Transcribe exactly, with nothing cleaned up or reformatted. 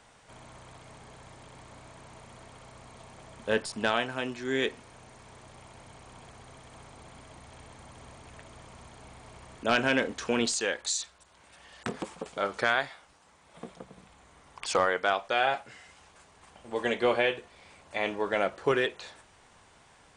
That's nine hundred. nine hundred twenty-six. Okay. Sorry about that. We're going to go ahead and we're going to put it